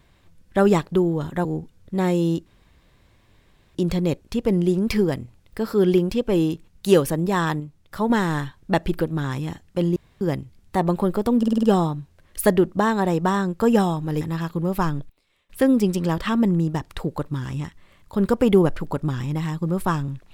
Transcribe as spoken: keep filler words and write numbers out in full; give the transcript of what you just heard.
เราอยากดูเราในอินเทอร์เน็ตที่เป็นลิงก์เถื่อนก็คือลิงก์ที่ไปเกี่ยวสัญญาณเข้ามาแบบผิดกฎหมายอ่ะเป็นลิงก์เถื่อนแต่บางคนก็ต้องยอมสะดุดบ้างอะไรบ้างก็ยอมอะไรนะคะคุณผู้ฟังซึ่งจริงๆแล้วถ้ามันมีแบบถูกกฎหมายอ่ะคนก็ไปดูแบบถูกกฎหมายนะคะคุณผู้ฟัง